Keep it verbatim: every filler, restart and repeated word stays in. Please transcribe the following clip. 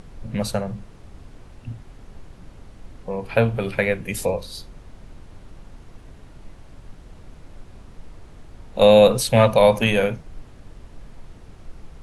مثلا. بحب الحاجات دي خالص. اه اسمها تقاطيع.